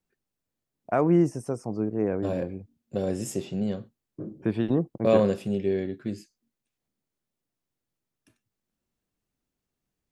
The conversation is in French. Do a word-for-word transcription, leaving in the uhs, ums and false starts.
Ah oui, c'est ça, cent degrés. Ah oui, j'ai Ouais. vu. Bah, vas-y, c'est fini, hein. C'est fini? Ouais, OK. on a fini le le quiz.